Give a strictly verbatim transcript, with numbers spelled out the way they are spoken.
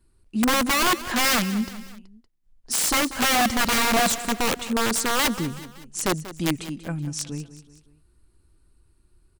You are very kind. So kind that I almost forgot you were so ugly, said Beauty earnestly.